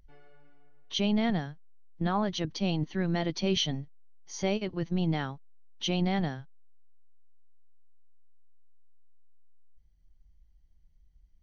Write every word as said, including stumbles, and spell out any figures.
Jnana, knowledge obtained through meditation. Say it with me now, Jnana.